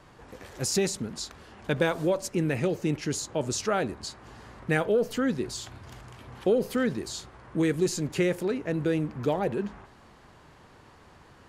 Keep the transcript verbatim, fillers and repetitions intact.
assessments about what's in the health interests of Australians. Now, all through this, all through this, we have listened carefully and been guided